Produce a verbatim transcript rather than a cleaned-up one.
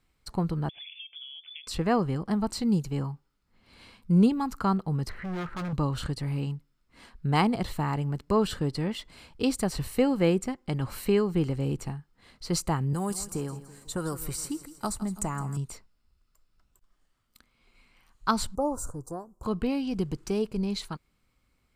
Dat komt omdat ze wel wil en wat ze niet wil. Niemand kan om het vuur van een boogschutter heen. Mijn ervaring met boogschutters is dat ze veel weten en nog veel willen weten. Ze staan nooit stil, zowel fysiek als mentaal niet. Als boogschutter probeer je de betekenis van